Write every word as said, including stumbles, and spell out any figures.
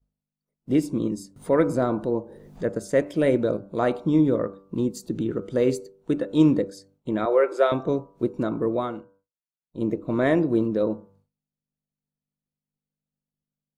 This means, for example, that a set label like New York needs to be replaced with the index, in our example with number one. In the command window,